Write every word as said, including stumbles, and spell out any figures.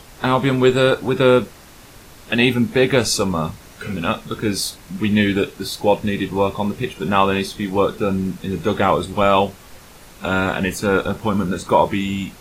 Albion with a with a an even bigger summer coming up, because we knew that the squad needed work on the pitch, but now there needs to be work done in the dugout as well, uh, and it's an appointment that's got to be